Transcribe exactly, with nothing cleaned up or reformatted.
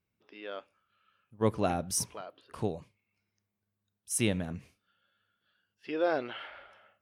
The uh, Rook Labs. Rook Labs. Cool. See you, man. See you then.